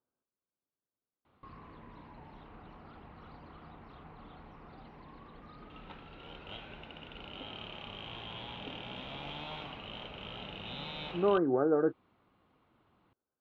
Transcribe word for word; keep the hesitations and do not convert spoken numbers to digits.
No, igual ahora